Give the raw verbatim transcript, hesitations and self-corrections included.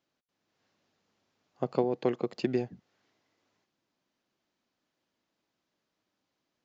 а кого только к тебе